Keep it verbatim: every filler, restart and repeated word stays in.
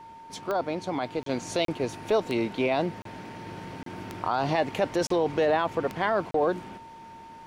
scrubbing, so my kitchen sink is filthy again. I had to cut this little bit out for the power cord.